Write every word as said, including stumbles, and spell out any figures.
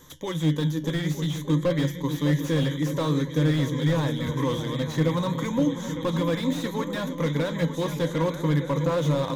использует антитеррористическую повестку в своих целях и сталкивает терроризм реальной угрозой в аннексированном Крыму, поговорим сегодня в программе после короткого репортажа